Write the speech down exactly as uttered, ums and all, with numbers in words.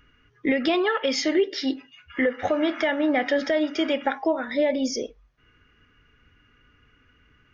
Le gagnant est celui qui le premier termine la totalité des parcours à réaliser.